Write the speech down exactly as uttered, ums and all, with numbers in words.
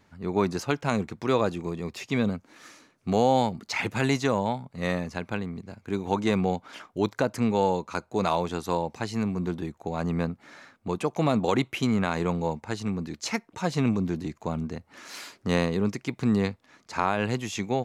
요거 이제 설탕 이렇게 뿌려가지고 요 튀기면은 뭐 잘 팔리죠. 예, 잘 팔립니다. 그리고 거기에 뭐 옷 같은 거 갖고 나오셔서 파시는 분들도 있고 아니면 뭐 조그만 머리핀이나 이런 거 파시는 분들, 책 파시는 분들도 있고 하는데 예, 이런 뜻깊은 일 잘 해주시고